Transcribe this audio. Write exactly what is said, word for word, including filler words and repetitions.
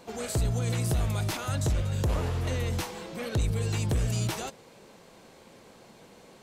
Wishing where he's on my contract. Eh, really, really, really does.